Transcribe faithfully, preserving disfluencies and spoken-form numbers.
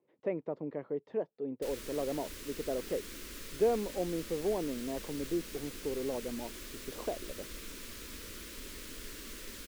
Tänkte att hon kanske är trött och inte orkar laga mat, vilket är okej. Döm om min förvåning när jag kommer dit och hon står och lagar mat till sig själv.